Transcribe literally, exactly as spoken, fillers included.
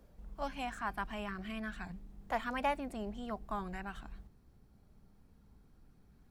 โอเคค่ะจะพยายามให้นะคะแต่ถ้าไม่ได้จริงๆพี่ยกกองได้ปะคะ